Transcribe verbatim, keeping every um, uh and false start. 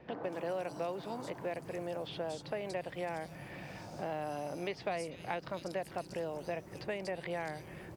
Ik ben er heel erg boos om. Ik werk er inmiddels uh, tweeëndertig jaar. Uh, mits wij uitgaan van dertig april werk ik tweeëndertig jaar